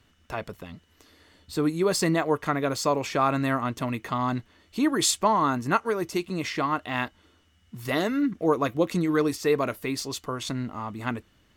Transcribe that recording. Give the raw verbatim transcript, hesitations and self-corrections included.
type of thing. So U S A Network kind of got a subtle shot in there on Tony Khan. He responds, not really taking a shot at them, or like, what can you really say about a faceless person uh, behind a